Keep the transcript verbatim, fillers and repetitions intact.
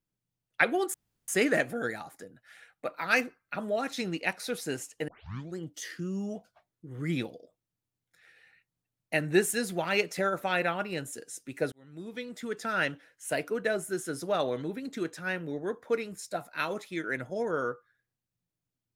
I won't say that very often, but I I'm watching The Exorcist and it's feeling too real. And this is why it terrified audiences, because we're moving to a time, Psycho does this as well, we're moving to a time where we're putting stuff out here in horror